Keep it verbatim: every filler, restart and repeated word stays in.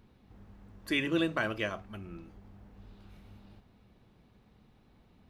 ซีนที่เพิ่งเล่นไปเมื่อกี้ครับมัน